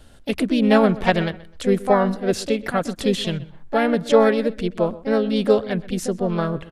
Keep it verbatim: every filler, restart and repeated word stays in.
It could be no impediment to reforms of the state constitution by a majority of the people in a legal and peaceable mode.